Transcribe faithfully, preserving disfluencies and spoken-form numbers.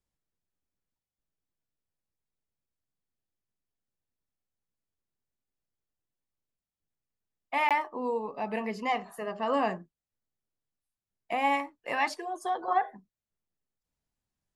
É, o, a Branca de Neve que você tá falando? É, eu acho que lançou agora.